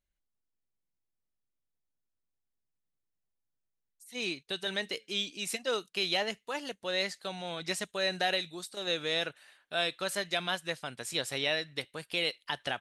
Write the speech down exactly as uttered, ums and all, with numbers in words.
Sí, totalmente. Y, y siento que ya después le puedes como, ya se pueden dar el gusto de ver eh, cosas ya más de fantasía. O sea, ya de- después que